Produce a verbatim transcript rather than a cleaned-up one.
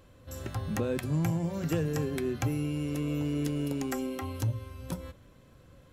बढ़ूं जल्दी।